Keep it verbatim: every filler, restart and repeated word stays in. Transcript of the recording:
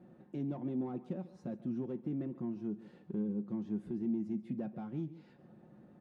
énormément à cœur. Ça a toujours été, même quand je, euh, quand je faisais mes études à Paris,